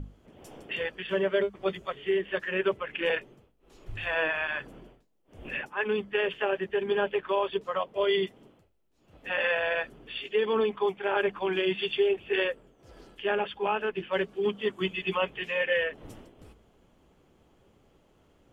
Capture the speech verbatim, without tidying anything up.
eh, bisogna avere un po' di pazienza, credo, perché eh, hanno in testa determinate cose, però poi eh, si devono incontrare con le esigenze che ha la squadra di fare punti e quindi di mantenere